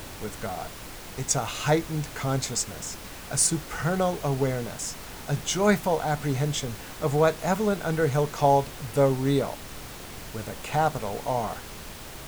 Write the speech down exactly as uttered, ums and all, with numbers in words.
with God. It's a heightened consciousness, a supernal awareness, a joyful apprehension of what Evelyn Underhill called the real, with a capital R.